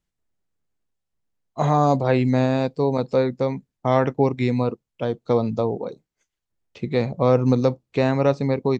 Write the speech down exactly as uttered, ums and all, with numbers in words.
हाँ भाई, मैं तो मतलब एकदम हार्डकोर गेमर टाइप का बंदा हूँ भाई। ठीक है, और मतलब कैमरा से मेरे को